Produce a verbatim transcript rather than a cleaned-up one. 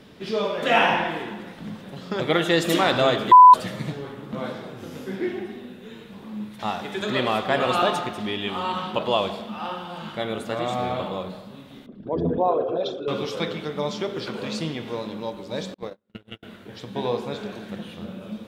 Ну, короче, я снимаю, давайте. А, Клима, а камера статика тебе или поплавать? Камера статичная или поплавать? Можно плавать, знаешь, потому что такие, когда он шлепаешь, чтобы трясение было немного, знаешь, такое? Чтобы было, знаешь, такое хорошо.